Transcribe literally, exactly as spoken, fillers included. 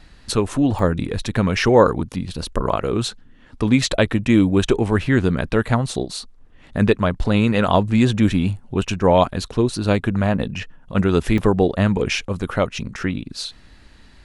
So foolhardy as to come ashore with these desperadoes, the least I could do was to overhear them at their councils, and that my plain and obvious duty was to draw as close as I could manage under the favorable ambush of the crouching trees.